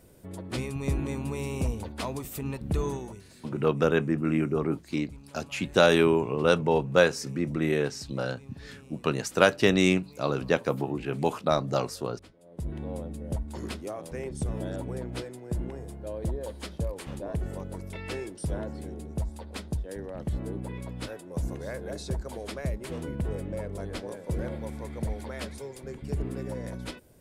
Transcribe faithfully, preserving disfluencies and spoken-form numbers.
Kto bere Bibliu do ruky a čítajú, lebo bez Biblie sme úplne stratení, ale vďaka Bohu, že Boh nám dal svoje. That, that shit come on mad. You know we playing mad like a motherfucker. That motherfucker come on mad. As soon as a nigga kick a nigga ass.